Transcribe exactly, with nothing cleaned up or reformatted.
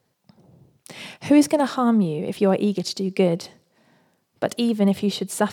Who is going to harm you if you are eager to do good? But even if you should suffer